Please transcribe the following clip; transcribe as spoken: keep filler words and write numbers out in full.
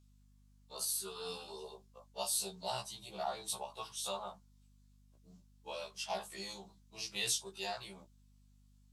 بس آه، بس انها تيجي من عيل سبعتاشر سنه ومش عارف ايه ومش بيسكت يعني.